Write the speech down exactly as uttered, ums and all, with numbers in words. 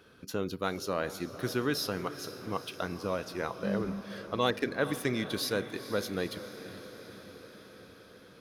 in terms of anxiety because there is so much much anxiety out there, and Mm. and I can everything you just said, it resonated